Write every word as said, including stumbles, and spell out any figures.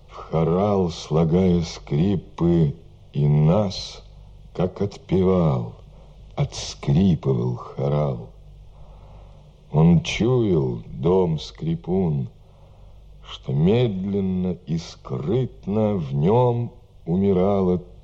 В хорал, слагая скрипы, и нас, как отпевал, отскрипывал хорал. Он чуял, дом скрипун, что медленно и скрытно в нем умирала